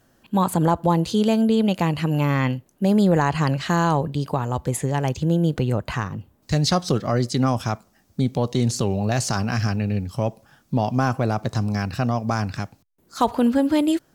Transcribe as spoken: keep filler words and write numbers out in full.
เหมาะสำหรับวันที่เร่งรีบในการทำงานไม่มีเวลาทานข้าวดีกว่าเราไปซื้ออะไรที่ไม่มีประโยชน์ทานเทนชอบสูตรออริจินอลครับมีโปรตีนสูงและสารอาหารอื่นๆครบเหมาะมากเวลาไปทำงานข้างนอกบ้านครับขอบคุณเพื่อนๆที่